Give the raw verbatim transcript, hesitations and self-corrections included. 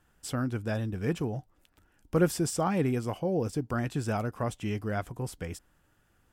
concerns of that individual, but of society as a whole as it branches out across geographical space.